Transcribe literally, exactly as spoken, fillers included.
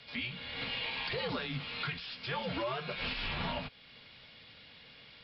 feet, Pele could still run a